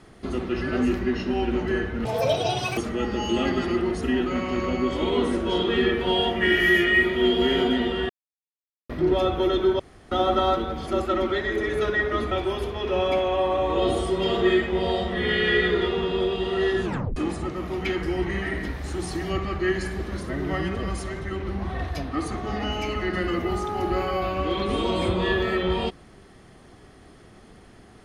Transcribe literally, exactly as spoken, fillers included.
За заробените за небност на Господа. Господи, помилуй. Господът овие боги, со силата, действото и стегнувањето на Светиот Дух, да се помолиме на Господа. Господи,